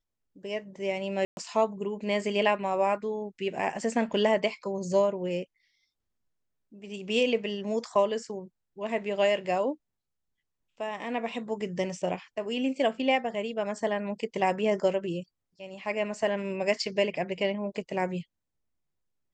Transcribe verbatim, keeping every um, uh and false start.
بجد يعني ما يبقى اصحاب جروب نازل يلعب مع بعضه بيبقى اساسا كلها ضحك وهزار، وبيقلب المود خالص، وواحد بيغير جو. فانا بحبه جدا الصراحه. طب قولي لي انت، لو في لعبه غريبه مثلا ممكن تلعبيها، تجربي ايه؟ يعني حاجه مثلا ما جاتش في بالك قبل كده إنك ممكن تلعبيها.